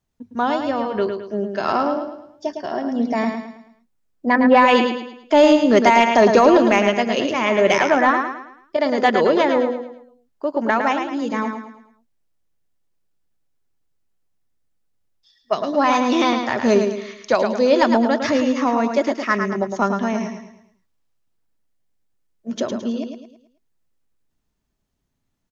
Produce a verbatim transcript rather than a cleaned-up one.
Mới vô được cỡ chắc cỡ nhiêu ta, năm giây cái người ta từ chối lần bạn, người ta nghĩ là lừa đảo rồi đó, cái này người ta đuổi ra luôn. Cuối cùng đâu bán cái gì đâu. Vẫn qua nha, tại vì trộn vía là môn đó thi thôi, chứ thực hành là một phần thôi à. Trộn vía.